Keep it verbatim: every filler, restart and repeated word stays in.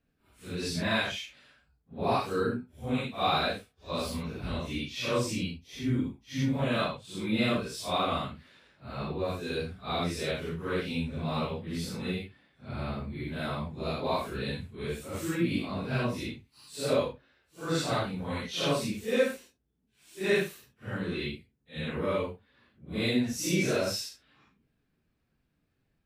For this match, Watford, zero point five, plus one with the penalty. Chelsea, two, two point oh. So we nailed it, spot on. Uh, we'll have to, obviously, after breaking the model recently, um, we've now let Watford in with a freebie on the penalty. So, first talking point, Chelsea fifth, fifth Premier League in a row. Win sees us